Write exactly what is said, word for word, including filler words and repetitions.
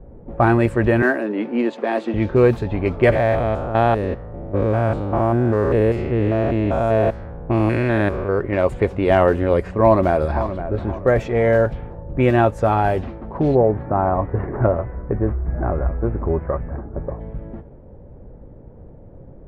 finally for dinner, and you eat as fast as you could so that you could get for, you know, fifty hours, and you're like throwing them out of the house. This is fresh air, being outside, cool old style. It just, no, no, this is a cool truck, man. That's all.